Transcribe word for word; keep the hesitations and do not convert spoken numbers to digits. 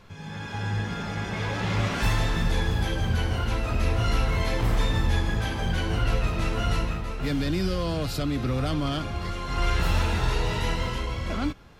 Bienvenidos a mi programa.